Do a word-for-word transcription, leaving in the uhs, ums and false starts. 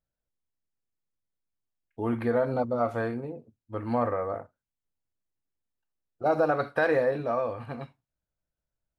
والجيراننا بقى فاهمني بالمرة بقى. لا ده انا بتريق ايه اللي اه